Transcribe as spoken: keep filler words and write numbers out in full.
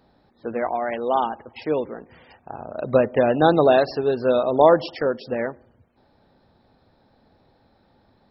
So there are a lot of children. Uh, but uh, nonetheless, it was a, a large church there.